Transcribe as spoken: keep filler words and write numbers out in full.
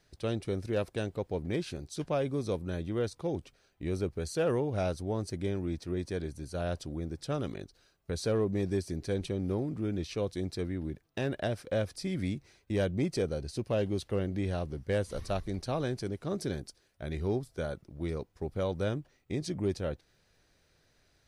twenty twenty-three African Cup of Nations, Super Eagles of Nigeria's coach Jose Peseiro has once again reiterated his desire to win the tournament. Peseiro made this intention known during a short interview with N F F T V. He admitted that the Super Eagles currently have the best attacking talent in the continent, and he hopes that will propel them into greater